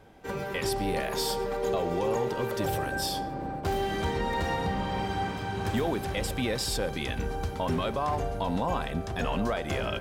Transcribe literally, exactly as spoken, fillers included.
S B S, a world of difference. You're with S B S Serbian, on mobile, online and on radio.